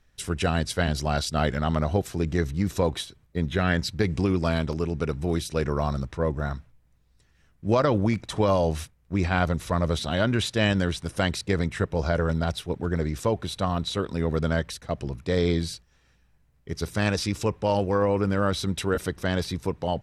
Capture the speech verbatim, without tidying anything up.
for Giants fans last night, and I'm going to hopefully give you folks in Giants Big Blue Land a little bit of voice later on in the program. What a Week twelve we have in front of us. I understand there's the Thanksgiving triple header, and that's what we're going to be focused on, certainly over the next couple of days. It's a fantasy football world, and there are some terrific fantasy football